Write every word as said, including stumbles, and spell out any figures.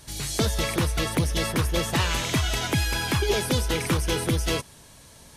Iisus, Iisus, Iisus, Iisus, Iisus, Iisus, Iisus, Iisus, Iisus.